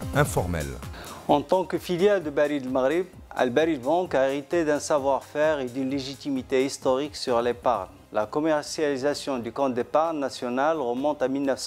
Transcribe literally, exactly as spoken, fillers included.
informelle. En tant que filiale de Barid El Maghrib, Al Barid Bank a hérité d'un savoir-faire et d'une légitimité historique sur l'épargne. La commercialisation du compte d'épargne national remonte à mille neuf cent